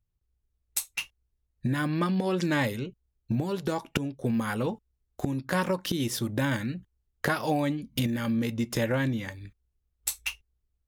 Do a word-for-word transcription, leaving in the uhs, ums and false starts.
Nam ma mol Nile mol dok tung kumalo kun kato ki i Sudan ka ony i nam Mediterranean.